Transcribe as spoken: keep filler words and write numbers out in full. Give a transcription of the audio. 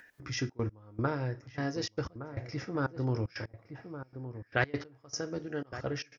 پیش گل محمد که ازش بخواد تکلیف مردم رو روشن تکلیف مردم رو روشن. رعیت می‌خواستن بدونن آخرش